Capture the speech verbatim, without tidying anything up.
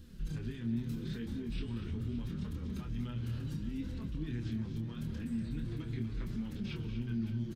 هذا يعني سيكون شغل الحكومه في الفتره القادمه لتطوير هذه المنظومه يعني تمكن الخدمه من شغل من النمو.